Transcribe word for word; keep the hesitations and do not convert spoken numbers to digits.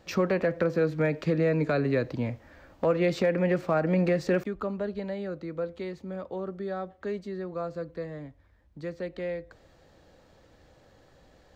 छोटे ट्रैक्टर से उसमें खलियाँ निकाली जाती हैं। और ये शेड में जो फार्मिंग है सिर्फ क्यूकम्बर की नहीं होती, बल्कि इसमें और भी आप कई चीज़ें उगा सकते हैं, जैसे कि